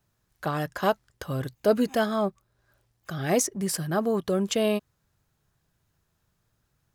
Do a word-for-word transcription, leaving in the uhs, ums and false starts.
काळखाक थर्त भितां हांव, कांयच दिसना भोंवतणचें.